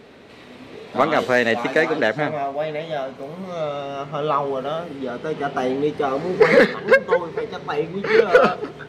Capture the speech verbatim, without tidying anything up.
Quán cà phê này thiết kế cũng đẹp ha. Quay nãy giờ cũng uh, hơi lâu rồi đó, giờ tới trả tiền đi, chờ muốn quay ảnh của tôi phải trả tiền chứ.